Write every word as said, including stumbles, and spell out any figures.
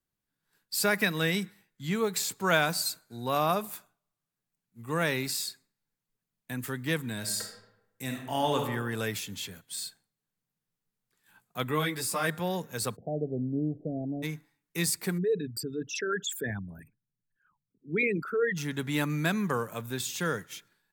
Secondly, you express love, grace, and forgiveness in all of your relationships. A growing disciple, as a part of a new family, is committed to the church family. We encourage you to be a member of this church,